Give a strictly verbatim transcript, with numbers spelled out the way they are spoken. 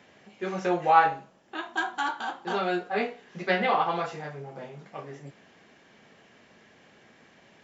two percent one. It's not even, I mean, depending on how much you have in your bank, obviously.